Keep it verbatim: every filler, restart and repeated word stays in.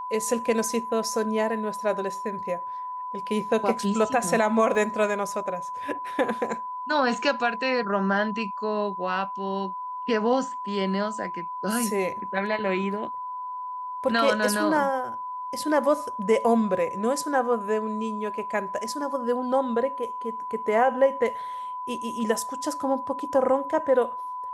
Es el que nos hizo soñar en nuestra adolescencia, el que hizo que explotase el Guapísimo. amor dentro de nosotras. No, es que aparte romántico, guapo, qué voz tiene, o sea, que, ay, Sí, que te habla al oído. No, porque no, es no. una, es una voz de hombre, no es una voz de un niño que canta, es una voz de un hombre que, que- que te habla y, te, y, y- y la escuchas como un poquito ronca, pero